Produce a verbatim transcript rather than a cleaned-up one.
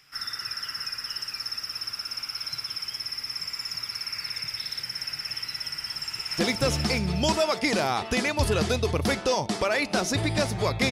En Moda Vaquera tenemos el atuendo perfecto para estas épicas vaqueras.